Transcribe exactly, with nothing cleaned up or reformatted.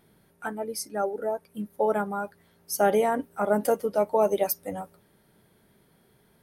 Analisi laburrak, infogramak, sarean arrantzatutako adierazpenak.